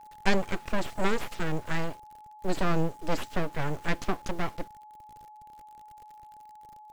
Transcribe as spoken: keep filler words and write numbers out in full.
And of course, last time I was on this program, I talked about the